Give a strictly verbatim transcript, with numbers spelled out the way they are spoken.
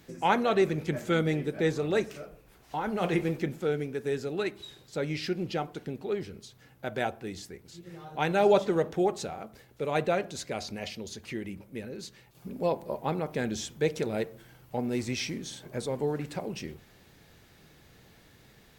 I'm not even confirming that there's a leak. I'm not even confirming that there's a leak. So you shouldn't jump to conclusions about these things. I know what the reports are, but I don't discuss national security matters. Well, I'm not going to speculate on these issues, as I've already told you.